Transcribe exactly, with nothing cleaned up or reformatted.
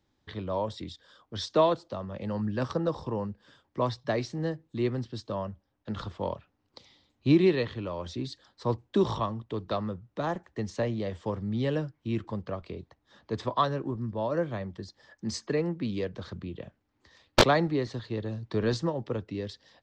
regulasies oor staatsdamme en omliggende grond plaas duisende lewensbestaan in gevaar. Hierdie regulasies sal toegang tot damme beperk tensy jy formele huurkontrak het. Dit verander openbare ruimtes in streng beheerde gebiede. Klein besighede, toerismeoperateurs